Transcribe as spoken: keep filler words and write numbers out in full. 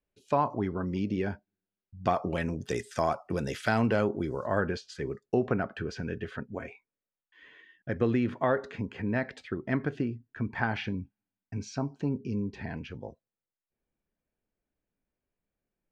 thought we were media, but when they thought, when they found out we were artists, they would open up to us in a different way. I believe art can connect through empathy, compassion, and something intangible.